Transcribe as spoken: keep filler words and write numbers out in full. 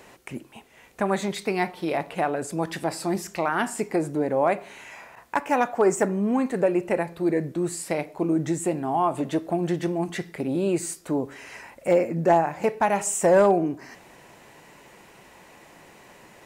crime. Então a gente tem aqui aquelas motivações clássicas do herói, aquela coisa muito da literatura do século dezenove, de Conde de Monte Cristo, é, da reparação.